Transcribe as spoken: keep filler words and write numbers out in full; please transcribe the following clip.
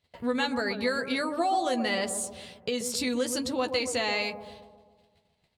Remember, your your role in this is to listen to what they say,